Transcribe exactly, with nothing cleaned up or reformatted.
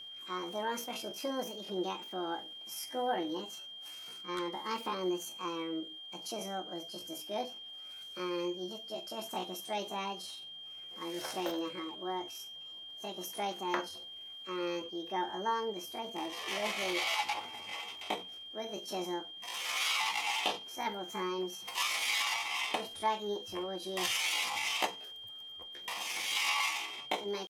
Uh, there are special tools that you can get for scoring it, uh, but I found this um, a chisel was just as good. And you just, just take a straight edge. I'll just show you now how it works. Take a straight edge and you go along the straight edge with the, with the chisel several times, just dragging it towards you to make